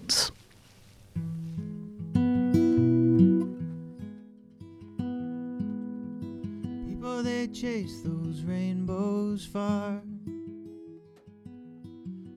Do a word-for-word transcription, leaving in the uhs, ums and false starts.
People, they chase those rainbows far,